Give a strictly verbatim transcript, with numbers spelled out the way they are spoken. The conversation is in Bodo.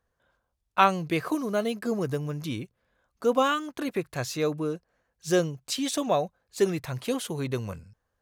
आं बेखौ नुनानै गोमोदोंमोन दि गोबां ट्रेफिक थासेयावबो जों थि समाव जोंनि थांखिआव सौहैदोंमोन!